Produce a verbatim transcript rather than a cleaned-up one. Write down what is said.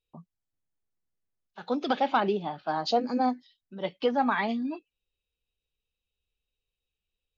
فكنت بخاف عليها، فعشان انا مركزه معاها.